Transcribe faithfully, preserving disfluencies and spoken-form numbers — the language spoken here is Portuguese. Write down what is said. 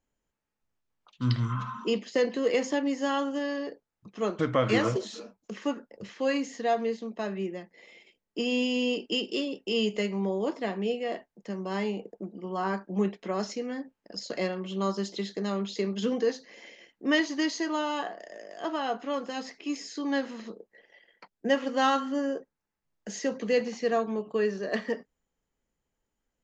Uhum. E, portanto, essa amizade, pronto, foi para a vida. Essas, foi, foi, será mesmo para a vida. E, e, e, e tenho uma outra amiga também de lá, muito próxima, éramos nós as três que andávamos sempre juntas, mas deixei lá, ah, bah, pronto, acho que isso, na, na verdade, se eu puder dizer alguma coisa